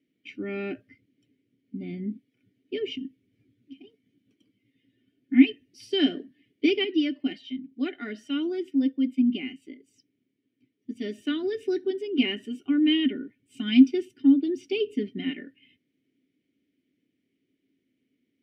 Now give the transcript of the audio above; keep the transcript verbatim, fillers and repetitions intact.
truck, then the ocean. Okay. All right. So, big idea question. What are solids, liquids, and gases? It says solids, liquids, and gases are matter. Scientists call them states of matter.